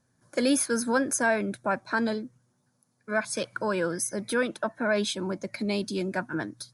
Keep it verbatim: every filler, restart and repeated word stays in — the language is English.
The lease was once owned by Panarctic Oils, a joint operation with the Canadian government.